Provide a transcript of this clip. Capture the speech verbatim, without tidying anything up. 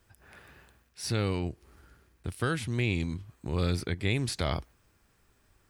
So the first meme was a GameStop